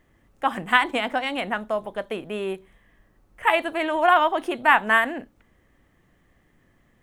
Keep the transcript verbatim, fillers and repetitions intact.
ก่อนหน้านี้เขายังเห็นทำตัวปกติดีใครจะไปรู้ล่ะว่าเขาคิดแบบนั้น